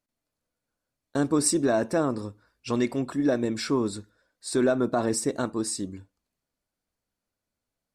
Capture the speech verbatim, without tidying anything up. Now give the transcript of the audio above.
Impossible à atteindre! J'en ai conclu la même chose, cela me paraissait impossible.